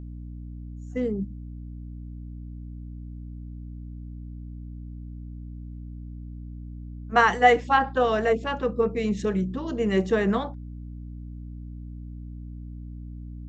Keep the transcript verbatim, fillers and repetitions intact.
Sim. Ma l'hai fatto, l'hai fatto proprio in solitudine, cioè non